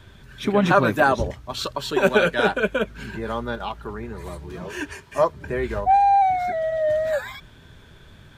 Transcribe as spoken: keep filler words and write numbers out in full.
Shoot, one have a dabble. I'll, I'll show you what I got. Get on that ocarina level, yo. Oh, there you go.